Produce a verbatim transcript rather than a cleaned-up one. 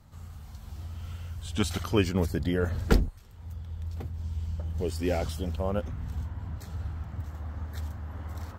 It's just a collision with a deer was the accident on it.